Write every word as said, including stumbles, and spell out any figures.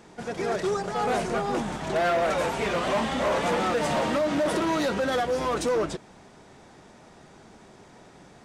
No, no struyas, ven al amor, choche.